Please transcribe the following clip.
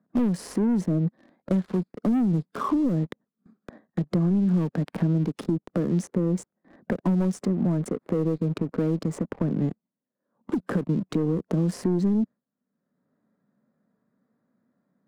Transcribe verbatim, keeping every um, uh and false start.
Oh, Susan, if we only could! A dawning hope had come into Keith Burton's face, but almost at once it faded into gray disappointment. We couldn't do it, though, Susan.